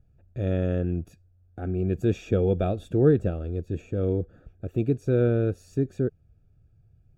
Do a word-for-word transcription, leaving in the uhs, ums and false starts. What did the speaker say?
And I mean, it's a show about storytelling. It's a show, I think it's a six or